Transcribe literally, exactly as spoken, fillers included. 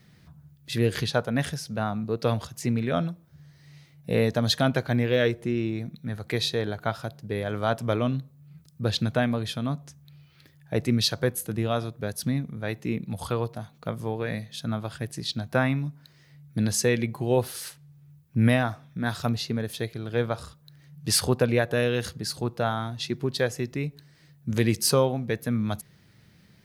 בשביל רכישת הנכס, באותו חצי מיליון. את המשכנתה כנראה הייתי מבקש לקחת בהלוואת בלון בשנתיים הראשונות. הייתי משפץ את הדירה הזאת בעצמי, והייתי מוכר אותה כעבור שנה וחצי, שנתיים, מנסה לגרוף מאה, מאה וחמישים אלף שקל רווח, בזכות עליית הערך, בזכות השיפוט שעשיתי, וליצור בעצם